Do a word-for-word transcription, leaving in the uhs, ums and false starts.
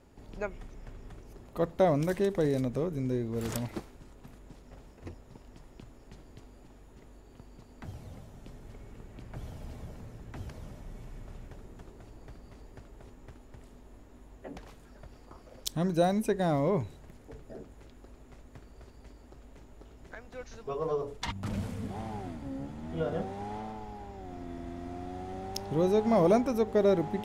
एकदम कट्टा भन्दा केही पाइएन त हो जिन्दगीको गरेकोमा हामी जाने चाहिँ कहाँ हो हामी जोड्छु बगल बगल के अरे रोजकमा होला नि त जोकरहरु